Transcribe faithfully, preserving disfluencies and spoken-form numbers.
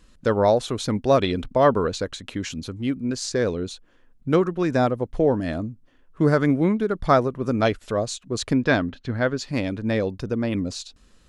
There were also some bloody and barbarous executions of mutinous sailors, notably that of a poor man, who, having wounded a pilot with a knife thrust, was condemned to have his hand nailed to the mainmast.